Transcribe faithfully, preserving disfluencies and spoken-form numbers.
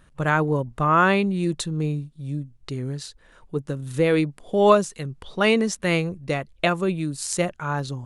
But I will bind you to me, you dearest, with the very poorest and plainest thing that ever you set eyes on.